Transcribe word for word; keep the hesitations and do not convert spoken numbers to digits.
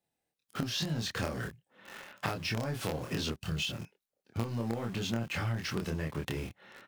whose sin is covered. How joyful is a person whom the Lord does not charge with iniquity,